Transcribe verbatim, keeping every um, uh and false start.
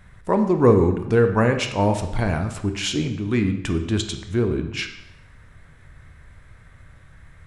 From the road there branched off a path which seemed to lead to a distant village.